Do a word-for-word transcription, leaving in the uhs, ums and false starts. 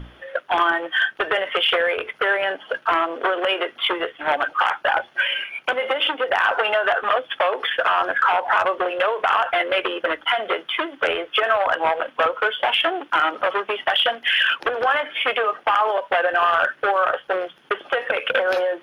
on the beneficiary experience um, related to this enrollment process. In addition to that, we know that most folks on this call probably know about and maybe even attended Tuesday's General Enrollment Broker session, um, overview session. We wanted to do a follow-up webinar for some specific areas